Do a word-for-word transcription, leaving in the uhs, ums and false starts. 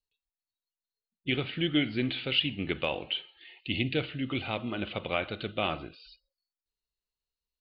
Ihre Flügel sind verschieden gebaut, die Hinterflügel haben eine verbreiterte Basis.